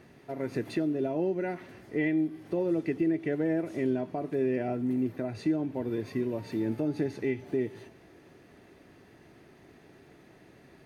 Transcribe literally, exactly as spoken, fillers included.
La recepción de la obra en todo lo que tiene que ver en la parte de administración, por decirlo así. Entonces, este...